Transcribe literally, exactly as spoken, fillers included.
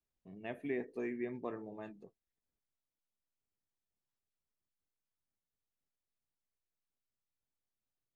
En Netflix estoy bien por el momento.